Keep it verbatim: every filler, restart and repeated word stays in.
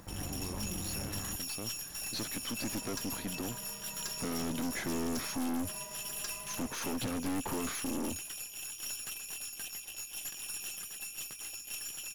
Voilà, comme ça. Sauf que tout n'était pas compris dedans. Euh, donc euh, faut, faut, faut regarder quoi, faut...